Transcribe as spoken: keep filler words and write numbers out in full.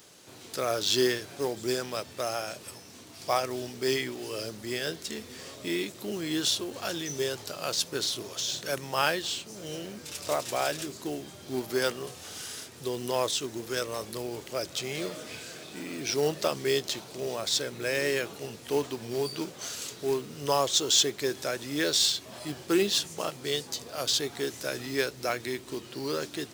trazer problema para, para o meio ambiente e, com isso, alimenta as pessoas. É mais um trabalho que o governo do nosso governador Ratinho, e juntamente com a Assembleia, com todo mundo, o, nossas secretarias e principalmente a Secretaria da Agricultura, que